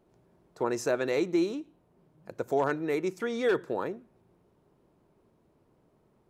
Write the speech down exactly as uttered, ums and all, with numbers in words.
twenty-seven A D, at the four hundred eighty-three year point,